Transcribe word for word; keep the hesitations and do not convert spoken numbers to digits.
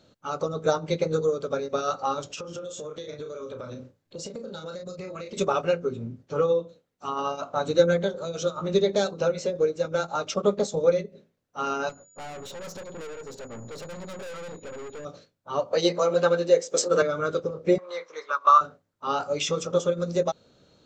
আহ কোনো গ্রামকে কেন্দ্র করে হতে পারে বা আহ ছোট ছোট শহরকে কেন্দ্র করে হতে পারে। তো সেক্ষেত্রে না আমাদের মধ্যে অনেক কিছু ভাবনার প্রয়োজন। ধরো আহ আহ, যদি আমরা একটা আহ, আমি যদি একটা উদাহরণ হিসেবে বলি যে আমরা আহ, ছোট একটা শহরের আহ আহ, সমাজটাকে তুলে ধরার চেষ্টা করবো, তো সেখানে কিন্তু আমরা এভাবে লিখতে পারি। তো আহ, ওই ওর মধ্যে আমাদের যে এক্সপ্রেশনটা থাকবে, আমরা তো কোনো প্রেম নিয়ে একটু লিখলাম, বা আহ, ওই ছোট শহরের মধ্যে যে